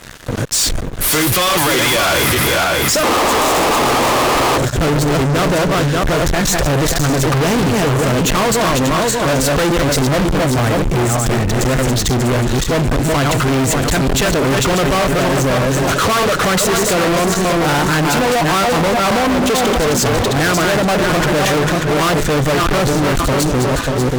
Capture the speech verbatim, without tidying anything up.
Fubar Radio. So, another, another test, uh, this time of the radio from Charles Darwin, uh, radiating one point five in reference to the uh, one point five degrees temperature that we've gone above. There's a climate crisis going on, uh, and you know what, I, I'm, on, I'm on just a policy. Now, I know that might be controversial, I feel very personally responsible